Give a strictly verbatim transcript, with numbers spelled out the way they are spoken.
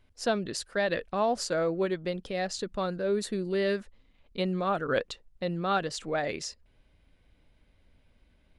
Some discredit also would have been cast upon those who live in moderate and modest ways.